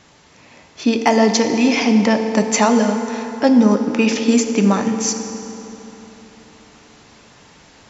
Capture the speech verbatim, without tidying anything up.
He allegedly handed the teller a note with his demands.